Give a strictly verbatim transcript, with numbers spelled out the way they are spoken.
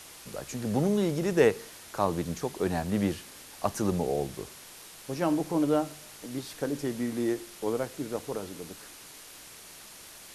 Çünkü bununla ilgili de Calvert'in çok önemli bir atılımı oldu. Hocam bu konuda biz kalite birliği olarak bir rapor hazırladık.